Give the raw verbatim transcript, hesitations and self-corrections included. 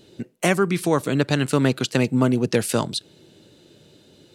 ever before for independent filmmakers to make money with their films.